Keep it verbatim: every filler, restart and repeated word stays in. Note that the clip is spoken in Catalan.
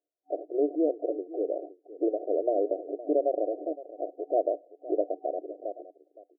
Església religiosa, una sola nau d'estructura de rebaixat enfocada i una campana prismàtica.